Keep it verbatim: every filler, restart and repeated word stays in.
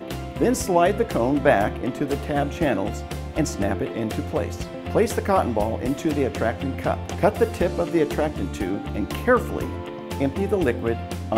Then slide the cone back into the tab channels and snap it into place. Place the cotton ball into the attractant cup. Cut the tip of the attractant tube and carefully empty the liquid